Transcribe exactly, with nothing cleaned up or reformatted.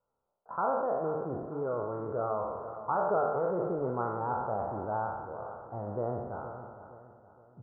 How does that make you feel when you go, I've got everything in my knapsack you've asked for, and then some?